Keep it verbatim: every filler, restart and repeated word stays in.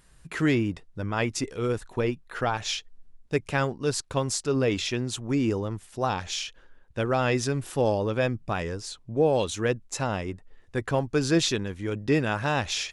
Creed, the mighty earthquake crash, the countless constellations wheel and flash, the rise and fall of empires, war's red tide, the composition of your dinner hash.